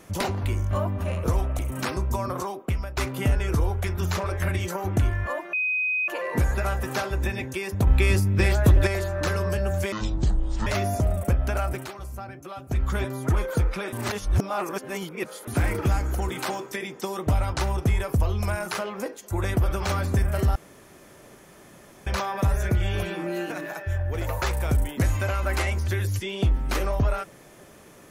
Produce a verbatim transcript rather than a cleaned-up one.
ठोके रोके मैनू कौन रोके मैं देखिया नहीं रोके तू सुन खड़ी होके मित्रा ते चलदे ने केस तो केस देश तो देश मिलो मैनू फेस मित्रा दे कोल सारे ब्लड ते क्रिप्स whips and clips इश्क नाल रस नहीं हिट बैंक लाख चौवालीस तेरी तोर बारह बोर दी रफल मैं असल विच कुड़े बदमाश ते तला मामला संगीन what do you think I mean मित्रा दा gangster scene you know what I